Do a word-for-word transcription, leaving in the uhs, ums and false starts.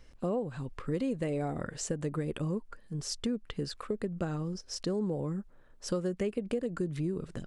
"Oh, how pretty they are," said the great oak, and stooped his crooked boughs still more, so that they could get a good view of them.